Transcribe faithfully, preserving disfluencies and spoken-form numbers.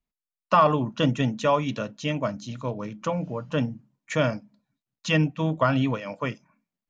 大陆证券交易的监管机构为中国证券监督管理委员会。